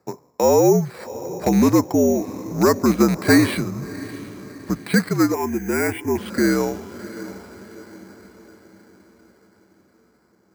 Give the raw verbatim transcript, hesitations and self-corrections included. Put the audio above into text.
of political representation, particularly on the national scale,